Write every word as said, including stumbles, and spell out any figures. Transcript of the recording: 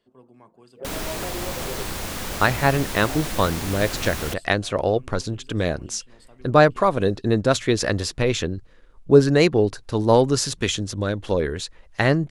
I had an ample fund in my exchequer to answer all present demands, and by a provident and industrious anticipation, was enabled to lull the suspicions of my employers and